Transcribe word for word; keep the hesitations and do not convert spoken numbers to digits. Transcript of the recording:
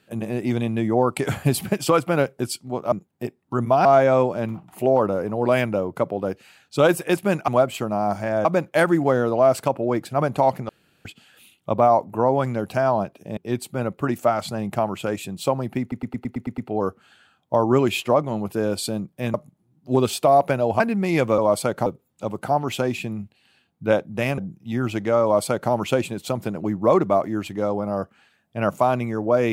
and even in New York, it, it's been, so it's been a, it's, um, it reminds Ohio and Florida in Orlando a couple of days. So it's, it's been, Webster and I had, I've been everywhere the last couple of weeks, and I've been talking to about growing their talent. And it's been a pretty fascinating conversation. So many people, people are, are really struggling with this. And, and with a stop in Ohio, reminded me of a, I said, of a conversation that Dan had years ago. I said a conversation. It's something that we wrote about years ago in our, in our Finding Your Way